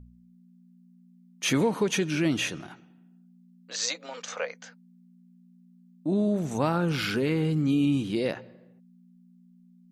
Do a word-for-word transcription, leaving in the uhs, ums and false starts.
Чего хочет женщина? Зигмунд Фрейд. Уважение.